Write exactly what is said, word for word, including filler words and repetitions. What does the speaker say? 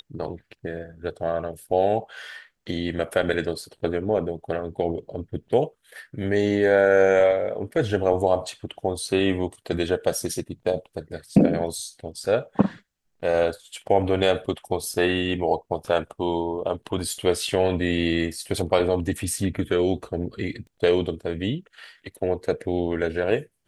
Donc, euh, j'attends un enfant et ma femme, elle est dans ce troisième mois, donc on a encore un peu de temps. Mais euh, en fait, j'aimerais avoir un petit peu de conseils, vous qui avez déjà passé cette étape, peut-être l'expérience dans ça. Euh, tu pourrais me donner un peu de conseils, me raconter un peu, un peu des situations, des situations par exemple difficiles que tu as eu, comme, et- t'as eu dans ta vie et comment tu as pu la gérer.